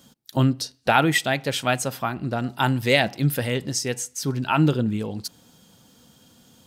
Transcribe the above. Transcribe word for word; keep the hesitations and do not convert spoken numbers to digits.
Und dadurch steigt der Schweizer Franken dann an Wert im Verhältnis jetzt zu den anderen Währungen.